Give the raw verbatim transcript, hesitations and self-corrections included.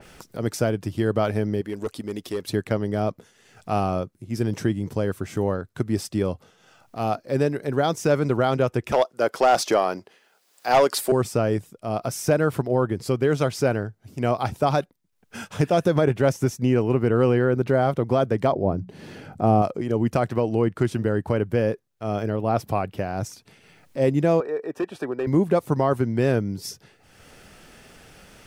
I'm excited to hear about him maybe in rookie mini camps here coming up. Uh, he's an intriguing player for sure. Could be a steal. Uh, and then in round seven, to round out the, cl- the class, John, Alex Forsyth, uh, a center from Oregon. So there's our center. You know, I thought I thought they might address this need a little bit earlier in the draft. I'm glad they got one. Uh, you know, we talked about Lloyd Cushenberry quite a bit uh, in our last podcast. And, you know, it, it's interesting. When they moved up for Marvin Mims,